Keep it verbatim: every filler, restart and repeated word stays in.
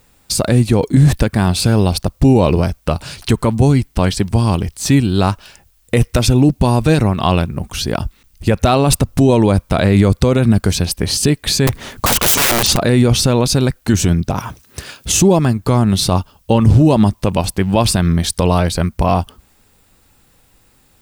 ei ole yhtäkään sellaista puoluetta, joka voittaisi vaalit sillä, että se lupaa veronalennuksia. Ja tällaista puoluetta ei ole todennäköisesti siksi, koska Suomessa ei ole sellaiselle kysyntää. Suomen kansa on huomattavasti vasemmistolaisempaa